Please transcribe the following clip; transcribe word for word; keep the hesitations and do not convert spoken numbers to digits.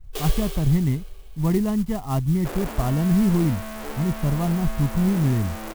अशा तऱ्हेने वडिलांच्या आज्ञेचे पालनही होईल आणि सर्वांना सुखही मिळेल.